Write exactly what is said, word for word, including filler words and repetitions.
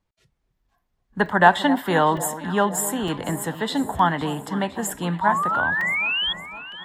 The production fields yield seed in sufficient quantity to make the scheme practical.